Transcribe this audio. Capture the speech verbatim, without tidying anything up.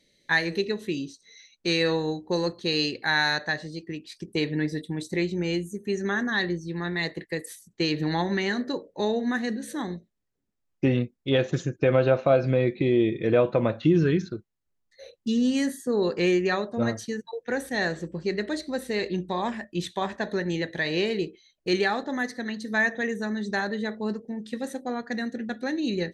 Aí o que que eu fiz? Eu coloquei a taxa de cliques que teve nos últimos três meses e fiz uma análise de uma métrica se teve um aumento ou uma redução. Sim. E esse sistema já faz meio que. Ele automatiza isso? Isso, ele Ah, automatiza o processo, porque depois que você impor- exporta a planilha para ele, ele automaticamente vai atualizando os dados de acordo com o que você coloca dentro da planilha.